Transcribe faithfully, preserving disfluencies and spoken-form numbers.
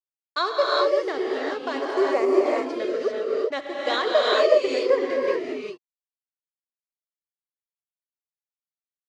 ఆగస్టులో నా ప్రేమ policy renew చేసినప్పుడు నాకు గాల్లో తేలుతున్నట్టు ఉంటుంది.